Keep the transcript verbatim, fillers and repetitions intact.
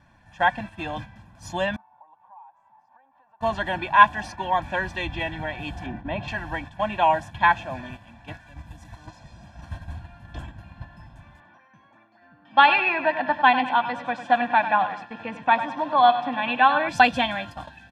track and field, swim, or lacrosse. Spring physicals are going to be after school on Thursday, January eighteenth. Make sure to bring twenty dollars cash only and get them physicals done. Buy your yearbook at the finance office for seventy-five dollars because prices will go up to ninety dollars by January twelfth.